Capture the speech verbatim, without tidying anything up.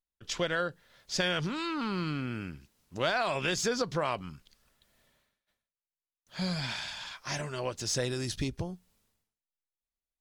Twitter saying, hmm, well, this is a problem. I don't know what to say to these people.